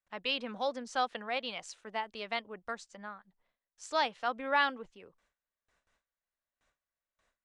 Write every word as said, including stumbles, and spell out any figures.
I bade him hold himself in readiness, for that the event would burst anon. Slife, I'll be round with you.